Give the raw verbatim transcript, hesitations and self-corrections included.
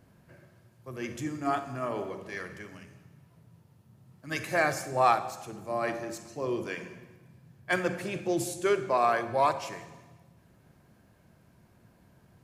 for they do not know what they are doing. And they cast lots to divide his clothing, and the people stood by watching.